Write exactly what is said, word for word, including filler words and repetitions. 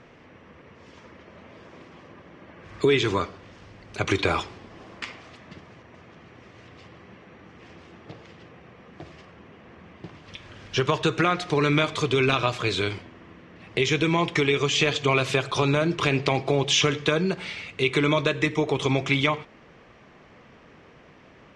Oui, je vois. À plus tard. Je porte plainte pour le meurtre de Lara Fraser. Et je demande que les recherches dans l'affaire Cronin prennent en compte Sholton et que le mandat de dépôt contre mon client